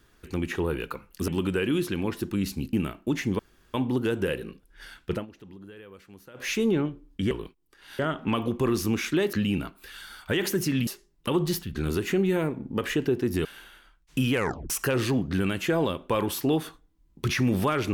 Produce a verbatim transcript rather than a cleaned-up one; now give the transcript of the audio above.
человека. Заблагодарю, если можете пояснить. Инна, очень вам благодарен, потому что благодаря вашему сообщению я, я могу поразмышлять, Лина. А я, кстати, Лина. А вот действительно, зачем я вообще-то это делаю? И я скажу для начала пару слов, почему важно